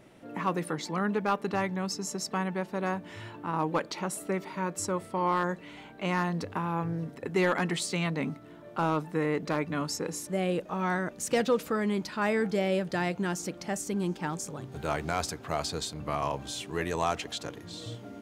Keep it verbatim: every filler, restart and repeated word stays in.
how they first learned about the diagnosis of spina bifida, uh, what tests they've had so far, and um, their understanding of the diagnosis. They are scheduled for an entire day of diagnostic testing and counseling. The diagnostic process involves radiologic studies,